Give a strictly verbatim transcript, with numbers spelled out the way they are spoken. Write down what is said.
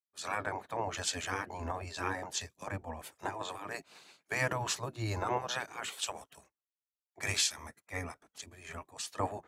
Vzhledem k tomu, že se žádní noví zájemci o rybolov neozvali, vyjedou s lodí na moře až v sobotu. Když se McCaleb přiblížil k ostrovu,